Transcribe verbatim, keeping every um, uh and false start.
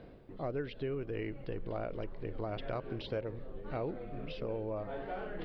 Others do. They they blast like they blast up instead of out. So uh,